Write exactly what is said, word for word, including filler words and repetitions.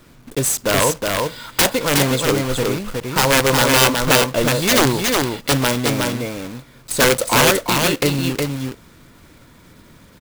is spelled. spelled. I think my name is really, really pretty. pretty. However, my mom my mom put a U, U in my name. In my name. So it's R E E N U N U.